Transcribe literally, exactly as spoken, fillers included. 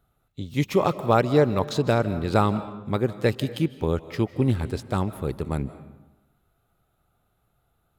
یہِ چھُ اکھ واریاہ نۄقصہٕ دار نظام مگر تحقیقی پٲٹھۍ چھُ کُنہِ حدس تام فٲیدٕ منٛد۔